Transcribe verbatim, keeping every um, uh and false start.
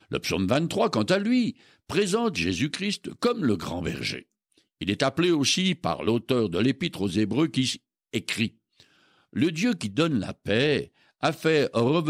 Le psaume vingt-trois, quant à lui, présente Jésus-Christ comme le grand berger. Il est appelé aussi par l'auteur de l'Épître aux Hébreux qui écrit « Le Dieu qui donne la paix a fait revenir